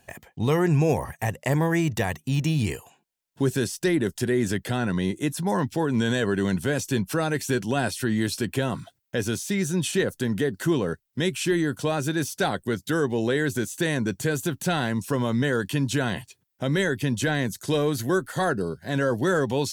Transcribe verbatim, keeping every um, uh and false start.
Learn more at emory dot e d u. With the state of today's economy, it's more important than ever to invest in products that last for years to come. As the seasons shift and get cooler, make sure your closet is stocked with durable layers that stand the test of time from American Giant. American Giant's clothes work harder and are wearables